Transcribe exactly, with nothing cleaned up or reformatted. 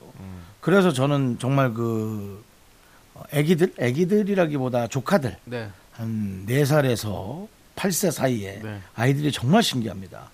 음. 그래서 저는 정말 그 애기들, 애기들이라기보다 조카들 네. 한 네 살에서 팔 세 사이에 네. 아이들이 정말 신기합니다.